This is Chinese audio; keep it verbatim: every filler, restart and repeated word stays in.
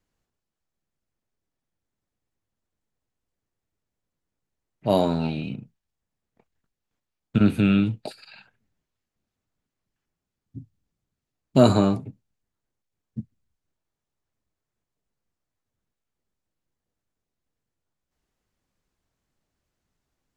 嗯嗯哼嗯哼